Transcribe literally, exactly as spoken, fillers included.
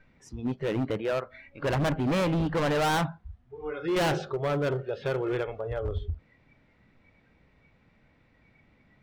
ministro del Interior, Nicolás Martinelli. ¿Cómo le va? Muy buenos días, ¿cómo andan? Un placer volver a acompañarlos.